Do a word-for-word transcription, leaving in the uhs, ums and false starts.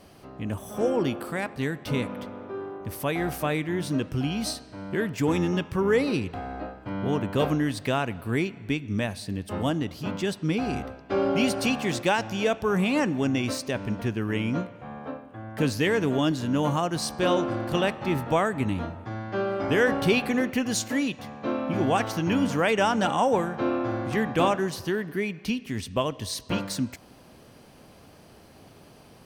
And holy crap, they're ticked. The firefighters and the police, they're joining the parade. Oh, the governor's got a great big mess, and it's one that he just made. These teachers got the upper hand when they step into the ring, because they're the ones that know how to spell collective bargaining. They're taking her to the street. You can watch the news right on the hour. Your daughter's third grade teacher's about to speak some